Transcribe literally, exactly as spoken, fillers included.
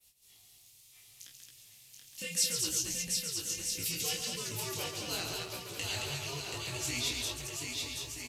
Thanks for listening. If you'd like to learn more about Collab and how to help organizations